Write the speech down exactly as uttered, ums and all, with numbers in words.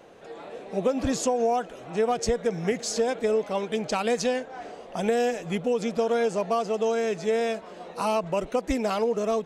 ઓગણત્રીસો vote જેવા છે તે મિક્સ છે, તેનું કાઉન્ટિંગ ચાલે છે અને ડિપોઝિટરોએ, સભાસદોએ જે આ બરકતી નાણું ધરાવતા